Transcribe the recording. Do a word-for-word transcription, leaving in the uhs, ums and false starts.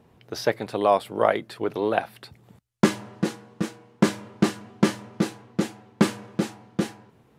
the second to last right with the left.